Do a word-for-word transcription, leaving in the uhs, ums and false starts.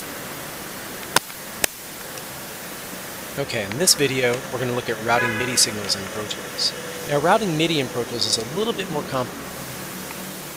Okay, in this video, we're going to look at routing MIDI signals in Pro Tools. Now, routing MIDI in Pro Tools is a little bit more complicated.